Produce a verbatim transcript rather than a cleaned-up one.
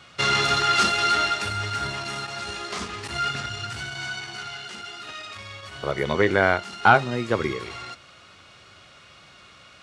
Radionovela Ana y Gabriel.